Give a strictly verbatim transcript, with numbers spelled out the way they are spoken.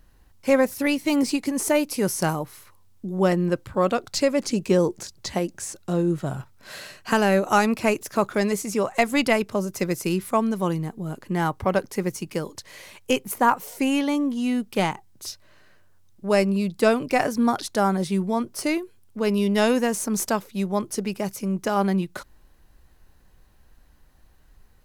Here are three things you can say to yourself when the productivity guilt takes over. Hello, I'm Kate Cocker, and this is your Everyday Positivity from the Volley Network. Now, productivity guilt. It's that feeling you get when you don't get as much done as you want to, when you know there's some stuff you want to be getting done and you can't.